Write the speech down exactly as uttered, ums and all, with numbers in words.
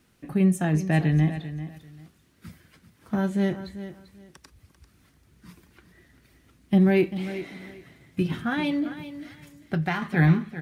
Queen size bed in it. Closet. And right behind the bathroom